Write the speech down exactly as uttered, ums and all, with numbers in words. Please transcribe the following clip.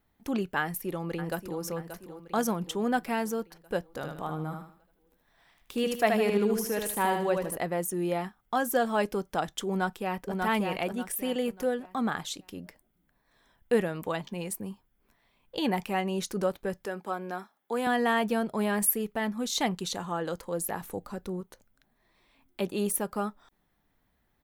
tulipánszirom ringatózott, azon csónakázott Pöttöm Panna. Két fehér lószőrszál volt az evezője, azzal hajtotta a csónakját a tányér egyik szélétől a másikig. Öröm volt nézni. Énekelni is tudott Pöttöm Panna, olyan lágyan, olyan szépen, hogy senki se hallott hozzá foghatót. Egy éjszaka